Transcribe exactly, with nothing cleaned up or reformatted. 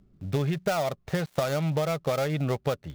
ଦୁହିତା ଅର୍ଥେ ସ୍ୱୟଂବର କରଇ ନୃପତି।